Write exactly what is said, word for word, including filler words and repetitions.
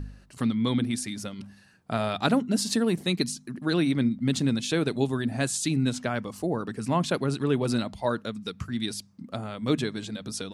from the moment he sees him. Uh, I don't necessarily think it's really even mentioned in the show that Wolverine has seen this guy before, because Longshot was, really wasn't a part of the previous uh, Mojo Vision episode.